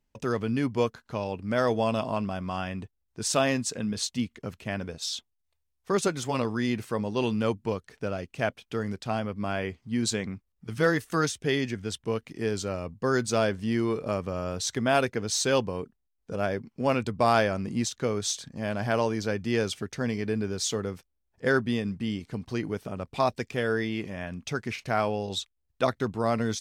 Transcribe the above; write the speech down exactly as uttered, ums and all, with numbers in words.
author of a new book called Marijuana on My Mind, The Science and Mystique of Cannabis. First, I just want to read from a little notebook that I kept during the time of my using. The very first page of this book is a bird's eye view of a schematic of a sailboat that I wanted to buy on the East Coast, and I had all these ideas for turning it into this sort of Airbnb, complete with an apothecary and Turkish towels, Doctor Bronner's